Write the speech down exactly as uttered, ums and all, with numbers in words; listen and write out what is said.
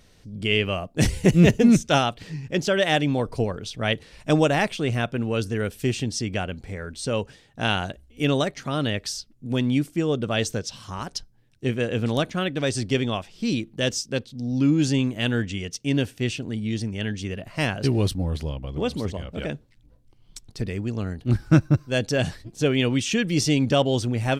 gave up and stopped and started adding more cores, right? And what actually happened was their efficiency got impaired. So uh, in electronics, when you feel a device that's hot, if, if an electronic device is giving off heat, that's that's losing energy. It's inefficiently using the energy that it has. It was Moore's Law, by the way. It was Moore's Law, okay. Yeah. Today we learned that, uh, so, you know, we should be seeing doubles and we have